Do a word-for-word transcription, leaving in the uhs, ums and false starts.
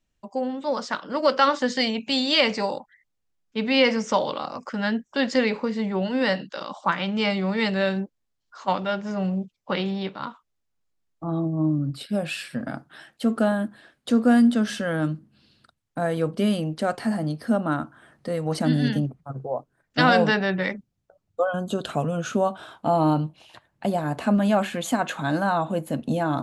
工作上，如果当时是一毕业就一毕业就走了，可能对这里会是永远的怀念，永远的好的这种回忆吧。嗯，确实，就跟就跟就是，呃，有部电影叫《泰坦尼克》嘛，对，我想你一嗯定看过。然嗯，后很对对对，多人就讨论说，嗯、哎呀，他们要是下船了会怎么样？